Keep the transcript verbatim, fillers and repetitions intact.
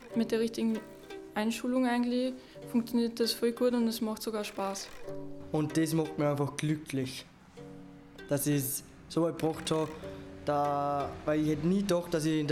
Mit der richtigen Einschulung eigentlich funktioniert das voll gut und es macht sogar Spaß. Und das macht mich einfach glücklich, dass ich es so weit gebracht habe, da, weil ich hätte nie gedacht, dass ich in der